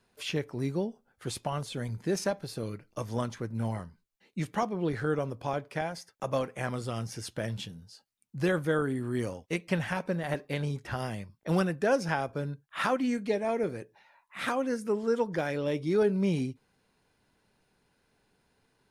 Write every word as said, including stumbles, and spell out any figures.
Schick Legal for sponsoring this episode of Lunch with Norm. You've probably heard on the podcast about Amazon suspensions. They're very real. It can happen at any time. And when it does happen, how do you get out of it? How does the little guy like you and me